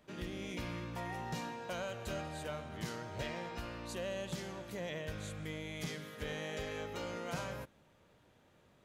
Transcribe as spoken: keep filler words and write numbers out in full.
A touch of your hand says you'll catch me if ever